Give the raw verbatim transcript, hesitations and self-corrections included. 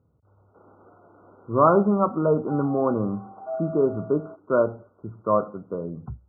Rising up late in the morning, she gave a big stretch to start the day.